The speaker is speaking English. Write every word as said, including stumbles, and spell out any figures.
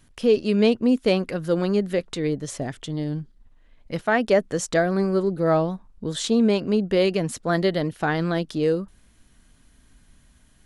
Kate, you make me think of the winged victory this afternoon. If I get this darling little girl, will she make me big and splendid and fine like you?